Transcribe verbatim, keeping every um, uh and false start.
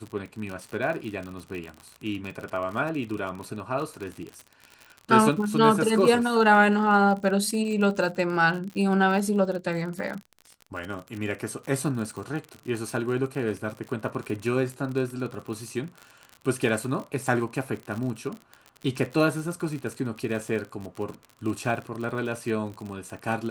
Se supone que me iba a esperar y ya no nos veíamos. Y me trataba mal y durábamos enojados tres días. Entonces No, son, pues son no, esas tres días no cosas. duraba enojada, pero sí lo traté mal. Y una vez sí lo traté bien feo. Bueno, y mira que eso, eso no es correcto. Y eso es algo de lo que debes darte cuenta porque yo estando desde la otra posición, pues quieras o no, es algo que afecta mucho y que todas esas cositas que uno quiere hacer como por luchar por la relación, como de sacar